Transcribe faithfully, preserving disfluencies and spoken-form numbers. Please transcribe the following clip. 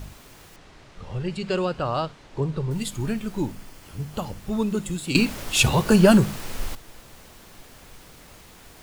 College తర్వాత కొంతమంది స్టూడెంట్లకు ఎంత అప్పు ఉందో చూసి షాక్ అయ్యాను.